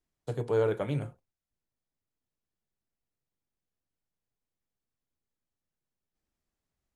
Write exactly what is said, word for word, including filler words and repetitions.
sea que puede ver de camino.